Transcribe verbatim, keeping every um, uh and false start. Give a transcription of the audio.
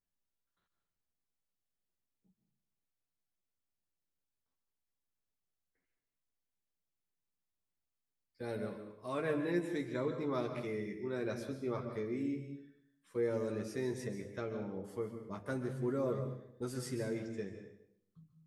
Claro, ahora en Netflix la última que, una de las últimas que vi fue Adolescencia, que está como, fue bastante furor. No sé si la viste.